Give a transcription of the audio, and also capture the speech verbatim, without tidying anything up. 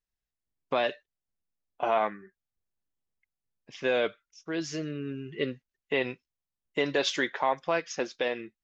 but um, the prison in in industry complex has been